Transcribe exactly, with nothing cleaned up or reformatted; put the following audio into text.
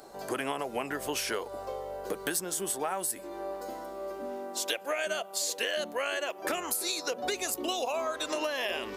putting on a wonderful show. But business was lousy. Step right up, step right up. Come see the biggest blowhard in the land.